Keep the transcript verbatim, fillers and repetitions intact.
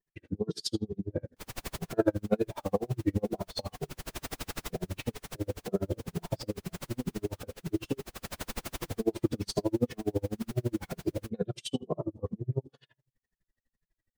بص وكان المال الحرام بيولع في صاحبه. يعني شفت اللي حصل لمحمود اللي هو خد فلوسه وهو فضل صابر هو وأمه لحد ما لقى نفسه أكبر منه